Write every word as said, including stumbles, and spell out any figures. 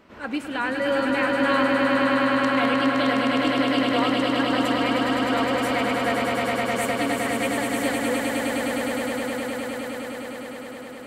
अभी फ़िलहाल मैं अपना एडिटिंग पे लगी लगी लगी लगी ब्लॉग एडिट कर रही हूँ।